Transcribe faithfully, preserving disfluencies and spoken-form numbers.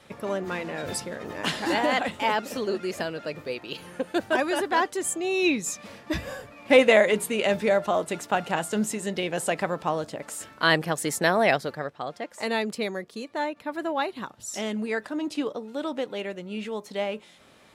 tickling my nose hearing that. That absolutely sounded like a baby. I was about to sneeze. Hey there, it's the N P R Politics Podcast. I'm Susan Davis. I cover politics. I'm Kelsey Snell. I also cover politics. And I'm Tamara Keith. I cover the White House. And we are coming to you a little bit later than usual today